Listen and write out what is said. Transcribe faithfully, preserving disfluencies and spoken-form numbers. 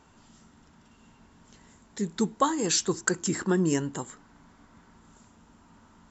ты тупая что в каких моментов